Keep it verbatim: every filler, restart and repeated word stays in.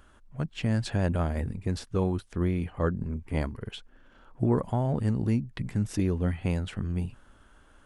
What chance had I against those three hardened gamblers, who were all in league to conceal their hands from me?